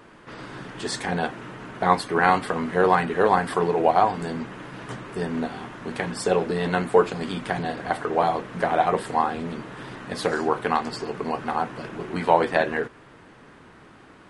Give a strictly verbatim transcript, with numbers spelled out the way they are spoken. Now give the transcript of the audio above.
just kind of bounced around from airline to airline for a little while, and then then uh, we kind of settled in. Unfortunately, he kind of, after a while, got out of flying and, and started working on the slope and whatnot, but we've always had an air